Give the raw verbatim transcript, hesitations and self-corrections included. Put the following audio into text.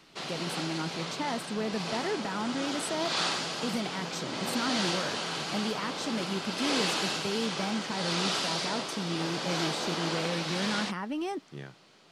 Getting something off your chest, where the better boundary to set is in action. It's not in word. And the action that you could do is if they then try to reach back out to you in a shitty way or you're not having it, yeah.